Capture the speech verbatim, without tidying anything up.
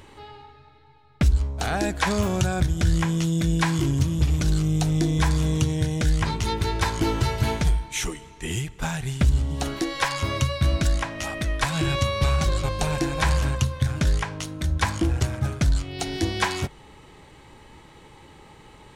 এখন আমি সইতে পারি